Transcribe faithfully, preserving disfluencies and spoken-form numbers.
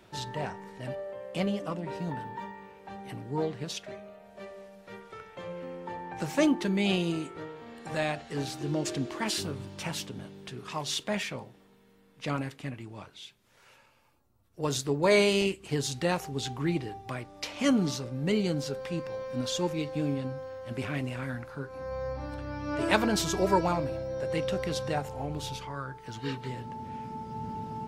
his death than any other human in world history. The thing to me that is the most impressive testament to how special John F. Kennedy was, was the way his death was greeted by tens of millions of people in the Soviet Union and behind the Iron Curtain. The evidence is overwhelming that they took his death almost as hard as we did.